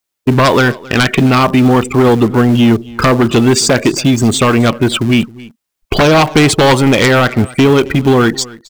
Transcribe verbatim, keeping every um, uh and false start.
Butler, and I could not be more thrilled to bring you coverage of this second season starting up this week. Playoff baseball is in the air. I can feel it. People are ex-